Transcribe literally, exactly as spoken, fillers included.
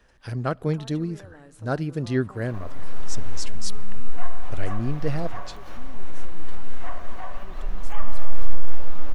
I'm not going to do either, not even to your grandmother, said Mister Inspector. But I mean to have it.